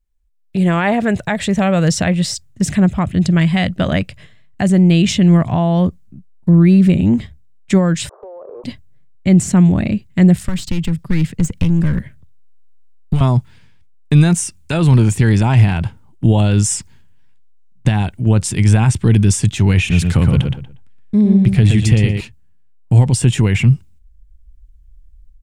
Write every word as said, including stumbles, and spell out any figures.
you know, I haven't actually thought about this. I just, this kind of popped into my head, but like as a nation, we're all grieving George Floyd in some way. And the first stage of grief is anger. Well, and that's, that was one of the theories I had, was that what's exasperated this situation is COVID. COVID. Mm. Because you take a horrible situation,